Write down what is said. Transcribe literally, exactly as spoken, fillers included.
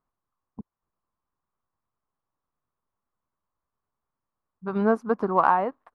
بمناسبة الوقعات،